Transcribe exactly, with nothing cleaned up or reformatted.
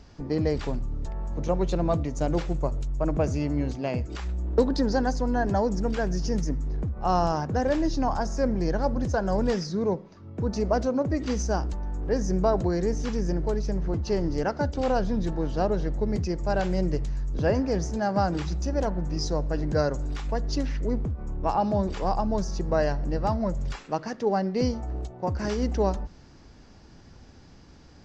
bell icon kuti rambochana maupdates andokupa pano paZihi News Live. Ndokuti muzanhasi ona nhau dzinobuda dzichinzi uh, Dare National Assembly rakabudisa nhau nezuro kuti bato rinopikisa reZimbabwe reCitizen Coalition for Change rakatora zvinzvimbo zvaro zvekomiti yeparamende zvainge zvisina vanhu zvichitevera kubviswa pachigaro kwaChief Whip vaAmos Chibaya nevamwe vakati wandei kwakaitwa